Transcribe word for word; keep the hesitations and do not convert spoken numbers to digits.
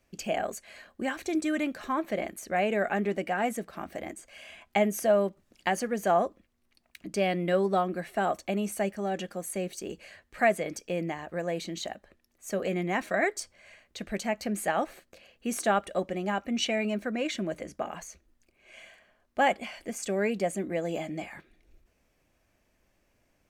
details, we often do it in confidence, right? Or under the guise of confidence. And so as a result, Dan no longer felt any psychological safety present in that relationship. So in an effort to protect himself, he stopped opening up and sharing information with his boss. But the story doesn't really end there.